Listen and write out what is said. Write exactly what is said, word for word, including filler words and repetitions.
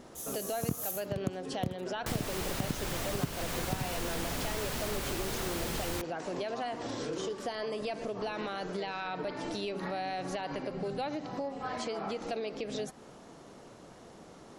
Це довідка видана навчальним закладом про те, що дитина перебуває на навчанні в тому чи іншому навчальному закладі. Я вважаю, що це не є проблема для батьків взяти таку довідку чи діткам, які вже